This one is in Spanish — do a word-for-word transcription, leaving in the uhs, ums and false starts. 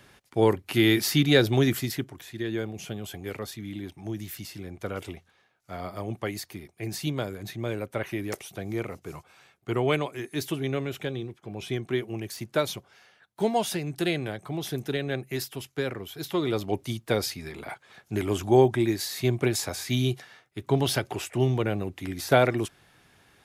porque Siria es muy difícil, porque Siria lleva muchos años en guerra civil y es muy difícil entrarle a, a un país que encima, encima de la tragedia pues, está en guerra. Pero, pero bueno, estos binomios caninos, como siempre, un exitazo. ¿Cómo se entrena? ¿Cómo se entrenan estos perros? Esto de las botitas y de, la, de los gogles siempre es así. ¿Cómo se acostumbran a utilizarlos?